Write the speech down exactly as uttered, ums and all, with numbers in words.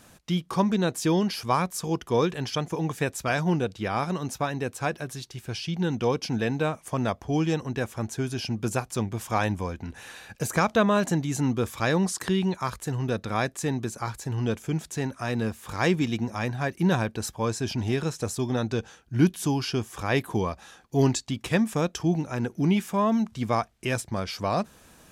Die Kombination Schwarz-Rot-Gold entstand vor ungefähr zweihundert Jahren, und zwar in der Zeit, als sich die verschiedenen deutschen Länder von Napoleon und der französischen Besatzung befreien wollten. Es gab damals in diesen Befreiungskriegen achtzehnhundertdreizehn bis achtzehnhundertfünfzehn eine Freiwilligeneinheit innerhalb des preußischen Heeres, das sogenannte Lützowsche Freikorps. Und die Kämpfer trugen eine Uniform, die war erstmal schwarz.